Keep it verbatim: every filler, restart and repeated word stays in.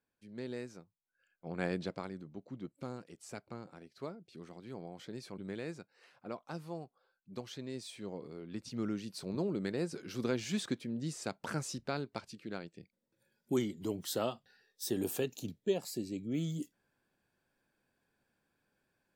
du mélèze. On a déjà parlé de beaucoup de pins et de sapins avec toi, puis aujourd'hui on va enchaîner sur le mélèze. Alors avant d'enchaîner sur euh, l'étymologie de son nom, le mélèze, je voudrais juste que tu me dises sa principale particularité. Oui, donc ça, c'est le fait qu'il perd ses aiguilles